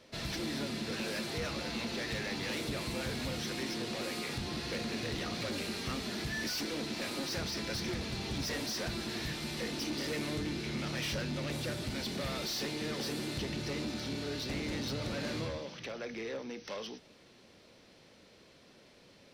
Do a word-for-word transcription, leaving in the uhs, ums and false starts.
Tous les hommes de la Terre n'ont qu'à aller à l'Amérique, alors moi, moi vous savez, je ne vois pas la guerre. Il y a un paquet, hein. Et sinon, la conserve, c'est parce qu'ils aiment ça. Disait Montluc, maréchal d'Henri quatre, n'est-ce pas? Seigneurs et capitaines qui mesaient les hommes à la mort, car la guerre n'est pas au